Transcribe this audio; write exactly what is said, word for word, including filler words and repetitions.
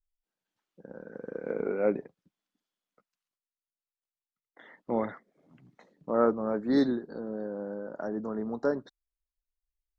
Euh, allez, ouais. Voilà, dans la ville, euh, aller dans les montagnes.